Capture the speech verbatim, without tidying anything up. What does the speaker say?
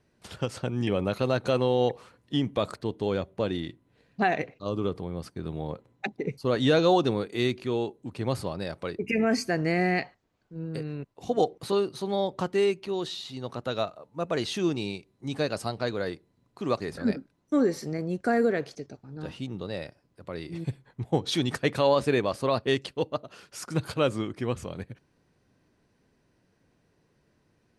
田さんにはなかなかのインパクトとやっぱりはい。ハードルだと思いますけども、それは嫌顔でも影響を受けますわね、やっぱり。受けましたね。うえ、ん。ほぼ、そういう、その家庭教師の方が、まあやっぱり週ににかいかさんかいぐらい来るわけですよね。うん、そうですね。にかいぐらい来てたかじゃあな。頻度ね、やっぱり うん、もう週にかい顔合わせれば、それは影響は少なからず受けますわね。